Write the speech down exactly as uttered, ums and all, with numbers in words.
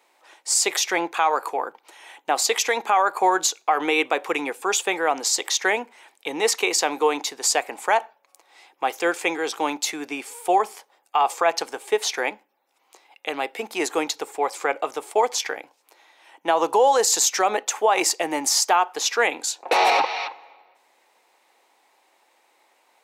six-string power chord. Now, six-string power chords are made by putting your first finger on the sixth string. In this case, I'm going to the second fret. My third finger is going to the fourth uh, fret of the fifth string, and my pinky is going to the fourth fret of the fourth string. Now, the goal is to strum it twice and then stop the strings.